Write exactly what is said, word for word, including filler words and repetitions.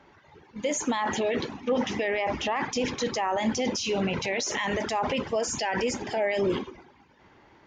This method proved very attractive to talented geometers and the topic was studied thoroughly.